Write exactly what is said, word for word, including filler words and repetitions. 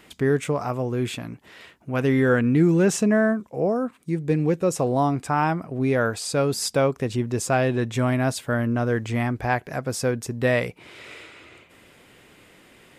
spiritual evolution. Whether you're a new listener or you've been with us a long time, we are so stoked that you've decided to join us for another jam-packed episode today.